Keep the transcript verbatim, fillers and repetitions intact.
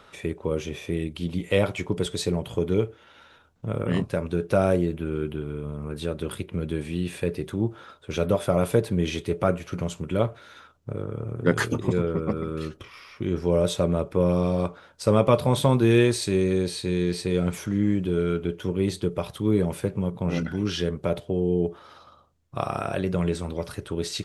J'ai fait quoi? J'ai fait Gilly Air, du coup, parce que c'est l'entre-deux, euh, en Oui. termes de taille et de, de, on va dire, de rythme de vie, fête et tout. Parce que j'adore faire la fête, mais j'étais pas du tout dans ce mood-là. Euh, et, D'accord. euh, pff, et voilà, ça m'a pas, ça m'a pas transcendé. C'est, c'est, c'est un flux de, de touristes de partout. Et en fait, moi, quand je Ouais. bouge, j'aime pas trop ah, aller dans les endroits très touristiques.